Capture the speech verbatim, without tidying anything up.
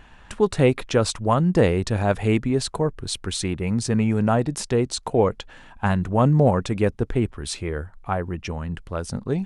It will take just one day to have habeas corpus proceedings in a United States court, and one more to get the papers here, I rejoined pleasantly.